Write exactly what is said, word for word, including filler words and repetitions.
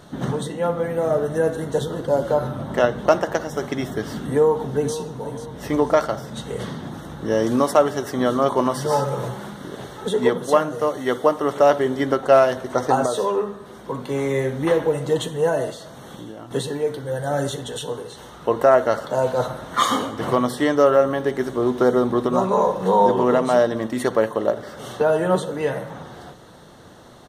Un señor me vino a vender a treinta soles cada caja. ¿Cuántas cajas adquiriste? Yo compré cinco. ¿Cinco cajas? Sí. Ya, y no sabes el señor, no lo conoces. No, no. ¿Y a cuánto, ¿Y a cuánto lo estabas vendiendo acá este caso? A sol, porque había cuarenta y ocho unidades. Ya. Entonces veía que me ganaba dieciocho soles. ¿Por cada caja? Cada caja. Desconociendo realmente que este producto era un producto no, no, no, de programa no, no, de alimenticio para escolares. Claro, yo no sabía.